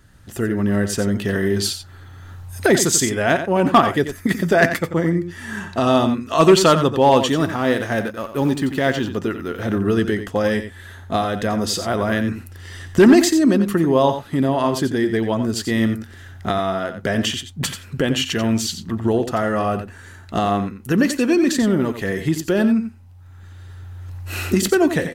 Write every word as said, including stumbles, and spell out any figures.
thirty-one yards, seven carries. Nice to see that. Why not? Get, get that going. Um, other side of the ball, Jalen Hyatt had only two catches, but they had a really big play uh, down the sideline. They're mixing him in pretty well. You know, obviously they, they won this game. Uh, bench bench Jones, roll Tyrod. Um, they're mix, they've been mixing him in okay. He's been he's been okay.